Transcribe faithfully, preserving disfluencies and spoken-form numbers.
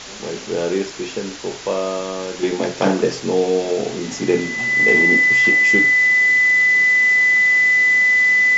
But if the race station so far during my time there's no incident that we need to shoot.